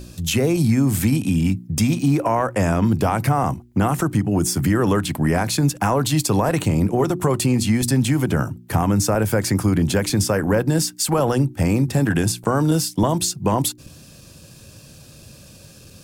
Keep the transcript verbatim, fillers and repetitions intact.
J U V E D E R M dot com. Not for people with severe allergic reactions, allergies to lidocaine, or the proteins used in Juvederm. Common side effects include injection site redness, swelling, pain, tenderness, firmness, lumps, bumps,